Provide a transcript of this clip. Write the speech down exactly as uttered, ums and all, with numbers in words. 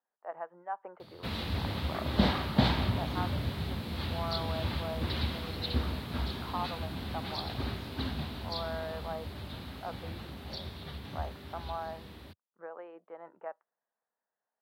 that has nothing to do with the status quo. That has to do more with like maybe coddling someone, or like a baby kid, like someone really didn't get